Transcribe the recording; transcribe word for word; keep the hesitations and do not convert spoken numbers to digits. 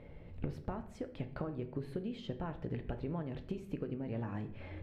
Lo spazio, che accoglie e custodisce parte del patrimonio artistico di Maria Lai,